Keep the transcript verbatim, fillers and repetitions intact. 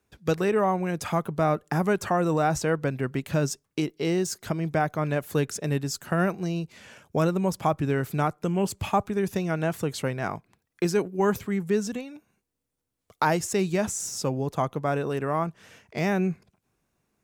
But later on, we're going to talk about Avatar: The Last Airbender because it is coming back on Netflix and it is currently one of the most popular, if not the most popular thing on Netflix right now. Is it worth revisiting? I say yes, so we'll talk about it later on. And